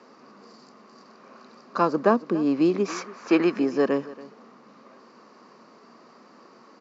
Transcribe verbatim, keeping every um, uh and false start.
когда появились телевизоры